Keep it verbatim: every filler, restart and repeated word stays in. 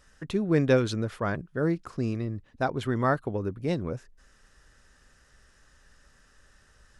There were two windows in the front, very clean, and that was remarkable to begin with.